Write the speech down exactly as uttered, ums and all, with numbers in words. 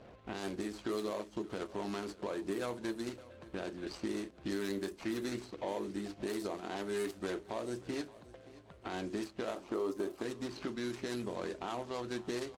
and this shows also performance by day of the week. As you see, during the three weeks, all these days on average were positive, and this graph shows the trade distribution by hours of the day.